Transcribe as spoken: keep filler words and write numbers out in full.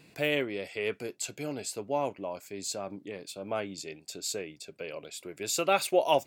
area here, but to be honest, the wildlife is um yeah, it's amazing to see, to be honest with you. So that's what I've